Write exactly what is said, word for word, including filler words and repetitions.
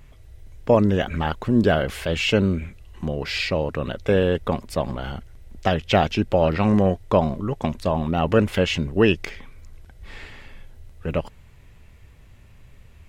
bọn này mà cũng giờ fashion một số đồ này để công trọng là tại trả chỉ bỏ trong một công lúc công trọng Melbourne Fashion Week rồi đó